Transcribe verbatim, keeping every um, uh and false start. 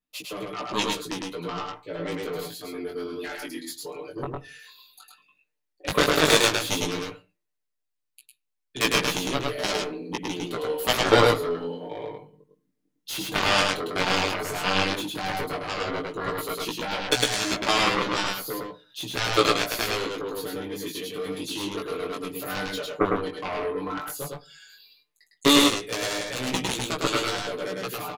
ci sono approcci scritto, ma chiaramente non si sono nemmeno degnati di rispondere. E questo è l'Edacino. L'Edacino è un dipinto famoso, citato da Vasari, citato da Paolo Corso, citato da Paolo Masso, citato da Paolo Corso nel milleseicentoventicinque, quello di Francia, quello di Paolo Masso. E eh, è un dipinto che dovrebbe fare